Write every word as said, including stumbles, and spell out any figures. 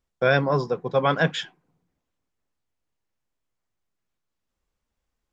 فاهم قصدك، وطبعا اكشن.